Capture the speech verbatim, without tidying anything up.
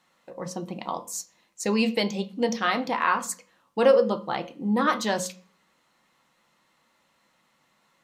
or something else. So we've been taking the time to ask what it would look like, not just